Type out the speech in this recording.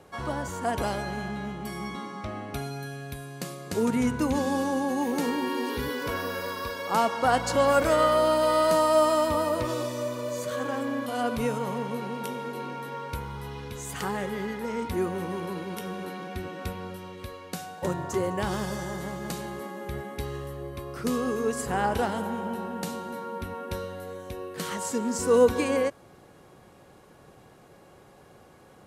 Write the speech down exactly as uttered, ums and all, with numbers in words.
사랑 우리도 아빠처럼 사랑하며 살래요. 언제나 그 사랑 가슴속에